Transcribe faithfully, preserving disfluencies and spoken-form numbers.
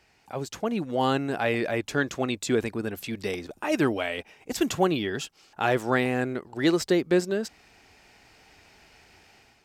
I was twenty-one. I, I turned twenty-two, I think, within a few days. Either way, it's been twenty years. I've ran real estate business.